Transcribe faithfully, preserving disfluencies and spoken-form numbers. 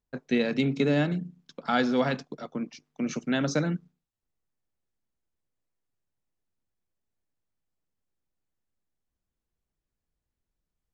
حد قديم كده يعني، عايز واحد أكون كنا شفناه مثلا.